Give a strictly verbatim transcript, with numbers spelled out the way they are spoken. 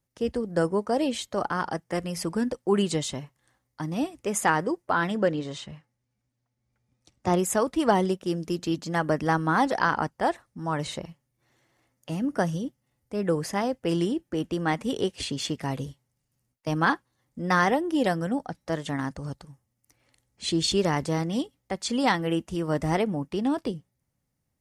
કે તું દગો કરીશ તો આ અત્તરની સુગંધ ઉડી જશે અને તે સાદું પાણી બની જશે. તારી સૌથી વહાલી કિંમતી ચીજના બદલામાં જ આ અત્તર મળશે. એમ કહી તે ડોસાએ પેલી પેટીમાંથી એક શીશી કાઢી. તેમાં નારંગી રંગનું અત્તર જણાતું હતું. શીશી રાજાની ટચલી આંગળીથી વધારે મોટી નહોતી.